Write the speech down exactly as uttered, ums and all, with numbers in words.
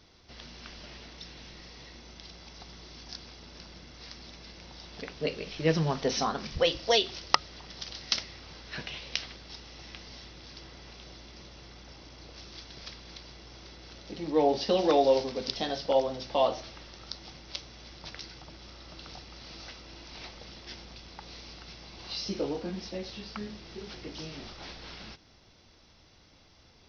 Wait, wait, wait. He doesn't want this on him. Wait, wait. Okay. If he rolls, he'll roll over with the tennis ball in his paws. Did you see the look on his face just now? He looks like a demon.